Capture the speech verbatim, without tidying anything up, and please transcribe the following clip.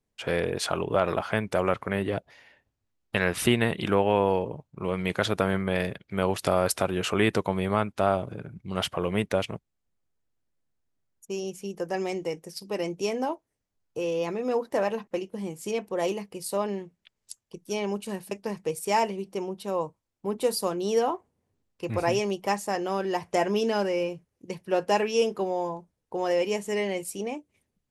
sé, saludar a la gente, hablar con ella en el cine y luego, luego en mi casa también me, me gusta estar yo solito con mi manta, eh, unas palomitas, ¿no? Sí, sí, totalmente, te súper entiendo. Eh, a mí me gusta ver las películas en cine, por ahí las que son, que tienen muchos efectos especiales, viste, mucho, mucho sonido, que por ahí Ujú. en mi casa no las termino de, de explotar bien como, como debería ser en el cine.